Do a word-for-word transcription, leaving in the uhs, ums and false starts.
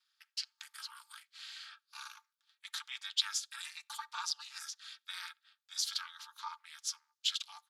That's what I'm like. Um, it could be that just, and it, it quite possibly is, that this photographer caught me at some just awkward